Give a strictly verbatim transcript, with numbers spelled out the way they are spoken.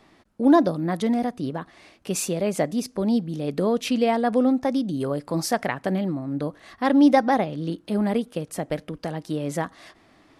Una donna generativa, che si è resa disponibile e docile alla volontà di Dio e consacrata nel mondo. Armida Barelli è una ricchezza per tutta la Chiesa.